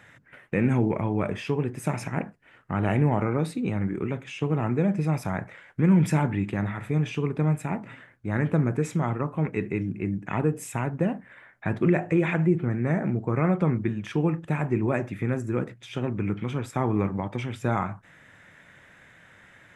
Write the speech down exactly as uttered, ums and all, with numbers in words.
لان هو هو الشغل تسع ساعات، على عيني وعلى راسي. يعني بيقول لك الشغل عندنا تسع ساعات، منهم ساعه بريك، يعني حرفيا الشغل ثمان ساعات. يعني انت اما تسمع الرقم ال ال ال عدد الساعات ده، هتقول لا اي حد يتمناه مقارنه بالشغل بتاع دلوقتي. في ناس دلوقتي بتشتغل بال اتناشر ساعه وال اربعتاشر ساعه.